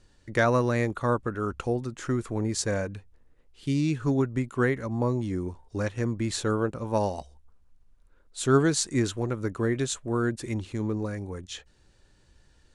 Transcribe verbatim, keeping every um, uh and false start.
The Galilean carpenter told the truth when he said, "He who would be great among you, let him be servant of all." Service is one of the greatest words in human language.